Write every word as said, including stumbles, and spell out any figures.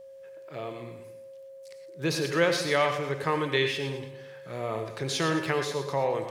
Um, this address, the author of the commendation, uh, the Concerned Council Call